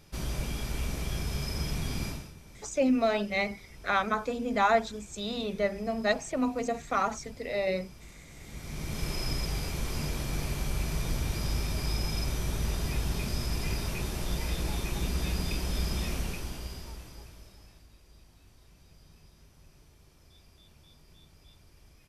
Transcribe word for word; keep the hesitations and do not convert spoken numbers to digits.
Ser mãe, né? A maternidade em si deve, não deve ser uma coisa fácil, é,